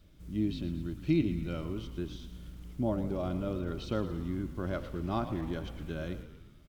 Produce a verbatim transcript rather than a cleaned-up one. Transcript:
use in repeating those this morning, though I know there are several of you who perhaps were not here yesterday.